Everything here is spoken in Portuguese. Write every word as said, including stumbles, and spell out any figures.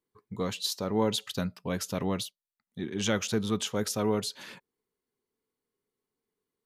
gosto de Star Wars, portanto, Lego Star Wars, já gostei dos outros Lego Star Wars.